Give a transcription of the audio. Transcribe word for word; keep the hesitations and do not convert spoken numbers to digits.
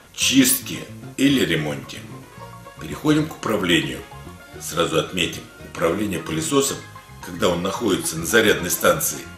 чистке или ремонте. Переходим к управлению. Сразу отметим, управление пылесосом, когда он находится на зарядной станции,